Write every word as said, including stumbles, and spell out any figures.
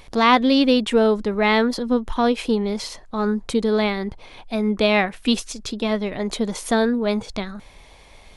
Gladly they drove the rams of Polyphemus on to the land, and there feasted together until the sun went down.